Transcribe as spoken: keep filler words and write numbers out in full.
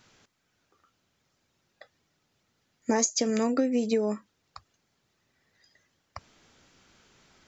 Настя много видео.